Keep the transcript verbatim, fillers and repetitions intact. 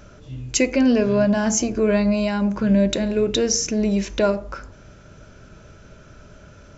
Chicken liver, Nasi Goreng Ayam Kunyit and Lotus Leaf Duck.